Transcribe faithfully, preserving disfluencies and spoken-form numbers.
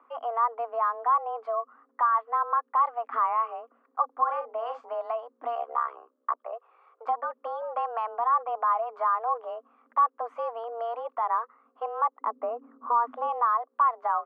इन्हां दिव्यांगा ने जो कारनामा कर विखाया है ਉਹ पूरे देश ਦੇ ਲਈ ਪ੍ਰੇਰਨਾ ਹੈ ਅਤੇ ਜਦੋਂ ਟੀਮ ਦੇ ਮੈਂਬਰਾਂ ਦੇ ਬਾਰੇ ਜਾਣੋਗੇ ਤਾਂ ਤੁਸੀਂ ਵੀ ਮੇਰੀ ਤਰ੍ਹਾਂ ਹਿੰਮਤ ਅਤੇ ਹੌਸਲੇ ਨਾਲ ਭਰ ਜਾਓ।